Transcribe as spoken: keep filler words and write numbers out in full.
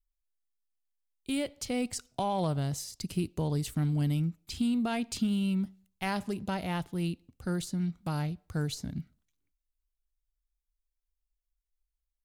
It takes all of us to keep bullies from winning, team by team, athlete by athlete, person by person.